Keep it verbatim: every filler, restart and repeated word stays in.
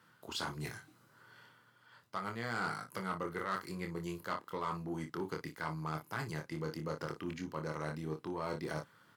kusamnya. Tangannya tengah bergerak ingin menyingkap kelambu itu ketika matanya tiba-tiba tertuju pada radio tua di atas.